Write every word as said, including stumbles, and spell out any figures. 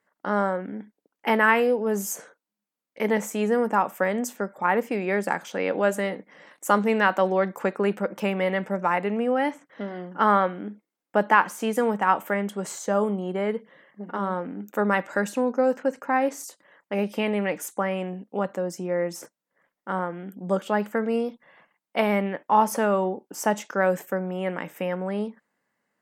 Um, and I was in a season without friends for quite a few years, actually. It wasn't something that the Lord quickly pro- came in and provided me with. Mm. Um, but that season without friends was so needed mm-hmm. um, for my personal growth with Christ. Like, I can't even explain what those years um, looked like for me. And also such growth for me and my family.